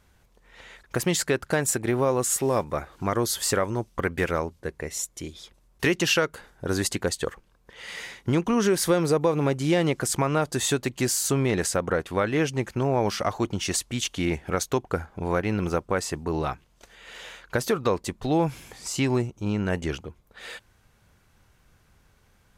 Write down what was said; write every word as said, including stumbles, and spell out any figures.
Космическая ткань согревала слабо, мороз все равно пробирал до костей. Третий шаг — развести костер. Неуклюжие в своем забавном одеянии космонавты все-таки сумели собрать валежник, ну а уж охотничьи спички и растопка в аварийном запасе была. Костер дал тепло, силы и надежду.